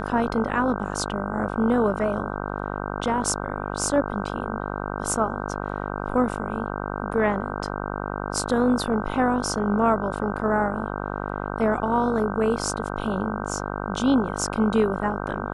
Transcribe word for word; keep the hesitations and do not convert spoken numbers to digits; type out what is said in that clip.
malachite and alabaster are of no avail. Jasper, serpentine, basalt, porphyry, granite, stones from Paros and marble from Carrara. They are all a waste of pains. Genius can do without them.